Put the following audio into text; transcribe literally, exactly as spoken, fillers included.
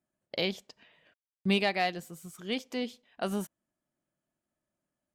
echt mega geil ist. Es ist richtig, also es